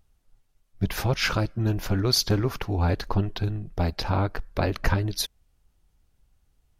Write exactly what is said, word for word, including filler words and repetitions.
Mit fortschreitendem Verlust der Lufthoheit konnten bei Tag bald keine Züge